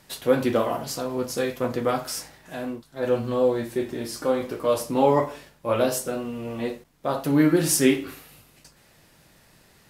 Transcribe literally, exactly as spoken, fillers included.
twenty dollars, I would say, twenty bucks. And I don't know if it is going to cost more or less than it, but we will see.